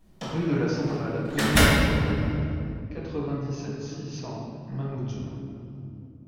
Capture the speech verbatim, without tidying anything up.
Rue de la Centrale, quatre-vingt-dix-sept, six cents Mamoudzou